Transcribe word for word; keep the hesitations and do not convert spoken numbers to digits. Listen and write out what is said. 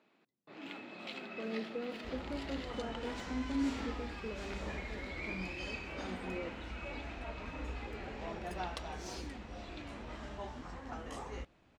Por ello, estos dos cuadros son conocidos globalmente como los antihéroes.